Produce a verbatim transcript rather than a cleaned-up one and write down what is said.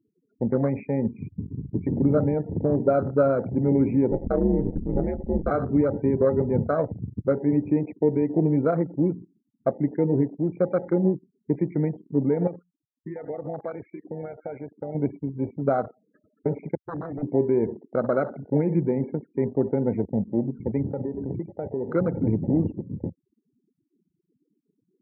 Então tem uma enchente. Esse cruzamento com os dados da epidemiologia da saúde, esse cruzamento com os dados do I A C, do órgão ambiental, vai permitir a gente poder economizar recursos, aplicando recursos e atacando efetivamente os problemas que agora vão aparecer com essa gestão desses, desses dados. Então, a gente fica mais em poder trabalhar com evidências, que é importante na gestão pública. Você tem que saber por que está colocando aquele recurso,